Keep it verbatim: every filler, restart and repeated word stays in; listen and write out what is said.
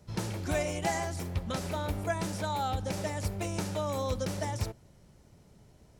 Greatest, my fun friends are the best people, the best.